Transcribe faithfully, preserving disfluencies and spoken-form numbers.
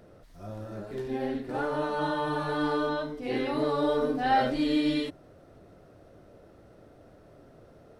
Aquel can que monta di